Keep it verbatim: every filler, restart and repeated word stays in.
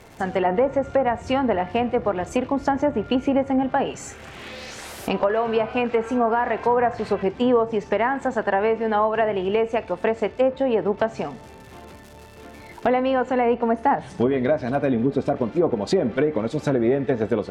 ante la desesperación de la gente por las circunstancias difíciles en el país. En Colombia, gente sin hogar recobra sus objetivos y esperanzas a través de una obra de la iglesia que ofrece techo y educación. Hola amigos, hola Eddie, ¿cómo estás? Muy bien, gracias Natalie, un gusto estar contigo como siempre, con esos televidentes desde los